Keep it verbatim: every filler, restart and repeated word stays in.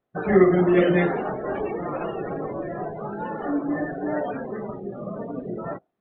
Two are going to be up next.